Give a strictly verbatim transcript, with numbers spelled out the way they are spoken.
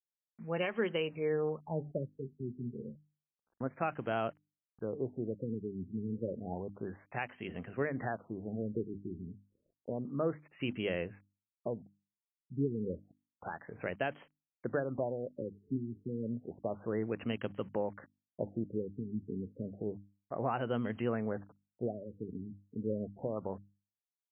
whatever they do as best as we can do. Let's talk about the issue that's in the news right now, which is tax season, because we're in tax season, we're in busy season. And most C P As are dealing with taxes, right? That's the bread and butter of T V firms, especially, which make up the bulk of C P A teams in this country. A lot of them are dealing with the I R S and dealing with horrible